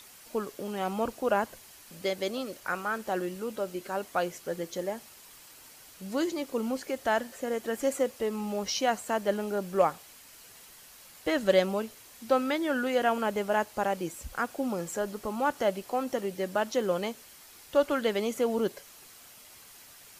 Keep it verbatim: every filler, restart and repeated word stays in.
unui amor curat, devenind amant al lui Ludovic al paisprezecelea, vâșnicul muschetar se retrăsese pe moșia sa de lângă Blois. Pe vremuri, domeniul lui era un adevărat paradis. Acum însă, după moartea vicontelui de Bargelone, totul devenise urât.